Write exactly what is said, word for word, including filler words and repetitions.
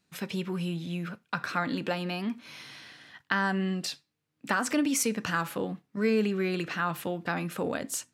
for people who you are currently blaming. And that's going to be super powerful, really, really powerful going forwards.